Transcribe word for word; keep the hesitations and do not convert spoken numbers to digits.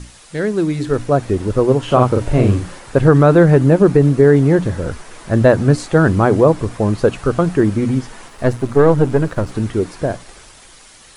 Mary Louise reflected with a little shock of pain that her mother had never been very near to her, and that Miss Stern might well perform such perfunctory duties as the girl had been accustomed to expect.